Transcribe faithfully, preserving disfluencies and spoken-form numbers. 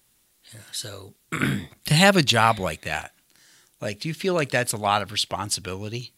Yeah, so to have a job like that, like, do you feel like that's a lot of responsibility?